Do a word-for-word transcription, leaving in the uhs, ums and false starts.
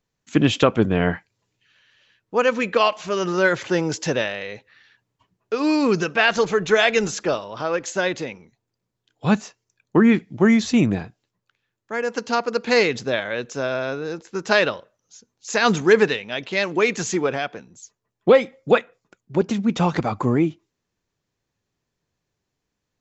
finished up in there. What have we got for the Lurflings today? Ooh, the battle for Dragonskull. How exciting. What? Where are you, where are you seeing that? Right at the top of the page there. It's uh, it's the title. Sounds riveting. I can't wait to see what happens. Wait, what? What did we talk about, Guri?